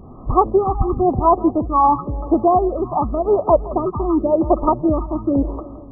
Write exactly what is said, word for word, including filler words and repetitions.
Patio people, party people, today is a very exciting day for Patio City.